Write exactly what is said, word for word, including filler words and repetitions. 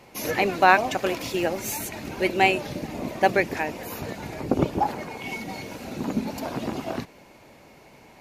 I'm back, Chocolate Hills, with my Dabber Cats.